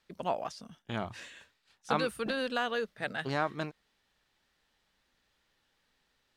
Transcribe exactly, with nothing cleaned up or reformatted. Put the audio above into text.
är bra alltså. Ja. Så um, du får du lära upp henne. Ja, men